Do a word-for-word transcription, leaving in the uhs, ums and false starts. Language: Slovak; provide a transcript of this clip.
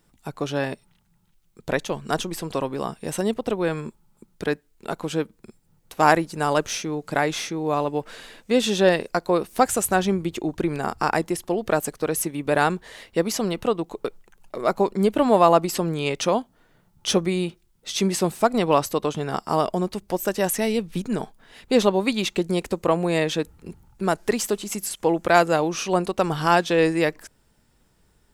akože prečo? Na čo by som to robila? Ja sa nepotrebujem pre, akože tváriť na lepšiu, krajšiu, alebo vieš, že ako fakt sa snažím byť úprimná a aj tie spolupráce, ktoré si vyberám, ja by som neproduko- ako nepromovala by som niečo, čo by, s čím by som fakt nebola stotožnená, ale ono to v podstate asi aj je vidno. Vieš, lebo vidíš, keď niekto promuje, že má tristo tisíc spoluprác a už len to tam hádže, jak